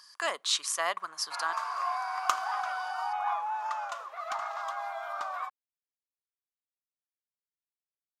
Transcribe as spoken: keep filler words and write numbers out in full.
Good, she said when this was done.